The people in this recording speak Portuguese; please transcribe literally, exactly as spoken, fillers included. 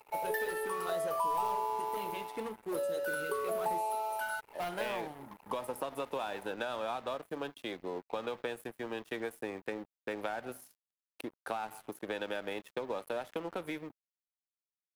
Eu prefiro filme mais atual, porque tem gente que não curte, né? Tem gente que é mais... Ah, não. É, gosta só dos atuais, né? Não, eu adoro filme antigo. Quando eu penso em filme antigo, assim, tem, tem vários que, clássicos que vem na minha mente que eu gosto. Eu acho que eu nunca vi